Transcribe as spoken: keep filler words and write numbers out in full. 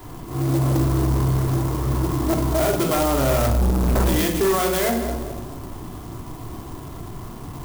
That's about uh, the intro right there.